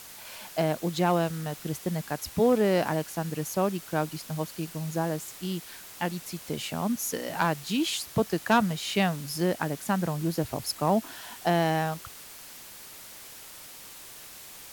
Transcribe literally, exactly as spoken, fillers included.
e, udziałem Krystyny Kacpury, Aleksandry Solik, Klaudii Snochowskiej-Gonzalez i Alicji Tysiąc, a dziś spotykamy się z Aleksandrą Józefowską, e,